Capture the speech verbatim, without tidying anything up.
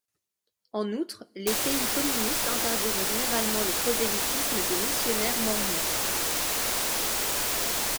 En outre, les pays communistes interdiront généralement le prosélytisme des missionnaires mormons.